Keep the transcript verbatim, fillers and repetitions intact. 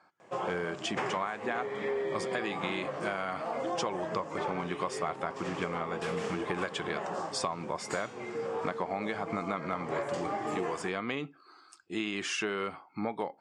chip családját, az eléggé e, csalódtak, hogyha mondjuk azt várták, hogy ugyanolyan legyen, mint mondjuk egy lecserélt Soundbuster-nek a hangja, hát nem, nem, nem volt túl jó az élmény, és e, maga